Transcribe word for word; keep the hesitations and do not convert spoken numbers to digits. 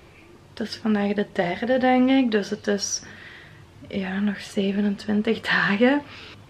Het is vandaag de derde, denk ik. Dus het is ja, nog zevenentwintig dagen.